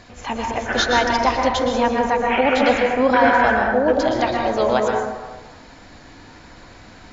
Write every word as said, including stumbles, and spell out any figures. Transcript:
Jetzt habe ich es erst geschnallt. Ich dachte schon, Sie haben gesagt Boote, das ist Plural von Boote. Ich dachte mir so, was ist